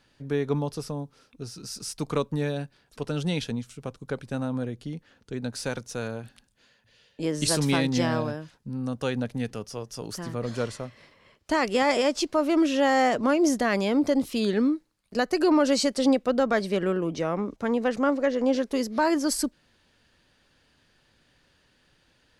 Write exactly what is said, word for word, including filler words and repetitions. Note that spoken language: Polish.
jakby jego moce są stukrotnie potężniejsze niż w przypadku Kapitana Ameryki, to jednak serce jest i sumienie, no to jednak nie to, co, co u tak. Steve'a Rogersa. Tak, ja, ja ci powiem, że moim zdaniem ten film, dlatego może się też nie podobać wielu ludziom, ponieważ mam wrażenie, że tu jest bardzo subtelny